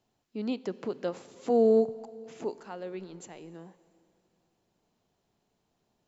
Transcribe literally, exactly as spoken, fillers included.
You need to put the full food colouring inside, you know.